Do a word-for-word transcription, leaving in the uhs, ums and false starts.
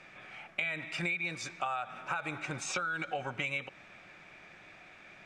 and Canadians uh, having concern over being able